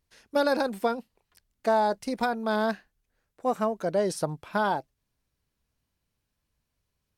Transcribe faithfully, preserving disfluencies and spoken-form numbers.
แม่และท่านฟังกาที่ผ่านมาพวกเขาก็ได้สัมภาษณ์